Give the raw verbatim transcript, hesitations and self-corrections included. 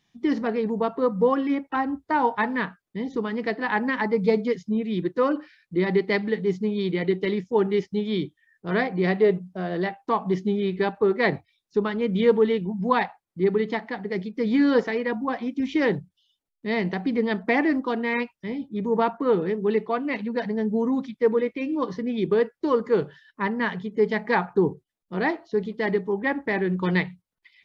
kita sebagai ibu bapa boleh pantau anak. Eh, so maknanya katalah anak ada gadget sendiri, betul? Dia ada tablet dia sendiri, dia ada telefon dia sendiri. Alright, dia ada uh, laptop dia sendiri ke apa kan. So maknanya dia boleh buat, dia boleh cakap dekat kita, ya saya dah buat e-tuition. Eh, tapi dengan parent connect, eh, ibu bapa eh, boleh connect juga dengan guru, kita boleh tengok sendiri betul ke anak kita cakap tu. Alright, so kita ada program parent connect.